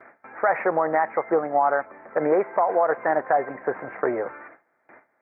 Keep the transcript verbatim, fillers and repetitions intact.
fresher, more natural feeling water, then the Ace saltwater sanitizing system's for you.